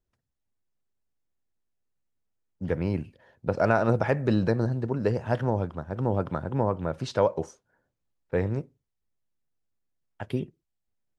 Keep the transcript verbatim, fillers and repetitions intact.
جميل. بس انا انا بحب ال- دايما الهاند بول ده، هي هجمه وهجمه هجمه وهجمه هجمه وهجمه، مفيش توقف. فاهمني؟ اكيد.